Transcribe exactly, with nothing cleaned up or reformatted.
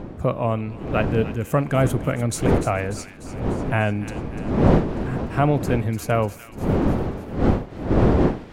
put on, like the, the front guys were putting on slick tyres, and Hamilton himself